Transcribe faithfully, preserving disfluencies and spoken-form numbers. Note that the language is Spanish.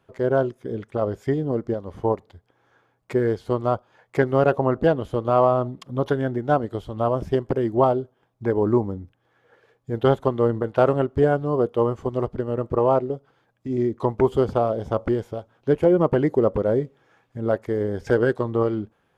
que era el, el clavecín o el pianoforte, que sona, que no era como el piano, sonaban, no tenían dinámicos, sonaban siempre igual de volumen. Y entonces cuando inventaron el piano, Beethoven fue uno de los primeros en probarlo y compuso esa, esa pieza. De hecho hay una película por ahí en la que se ve cuando él